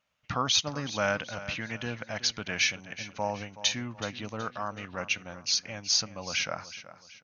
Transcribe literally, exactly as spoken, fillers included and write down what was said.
He personally led a punitive expedition involving two regular army regiments and some militia.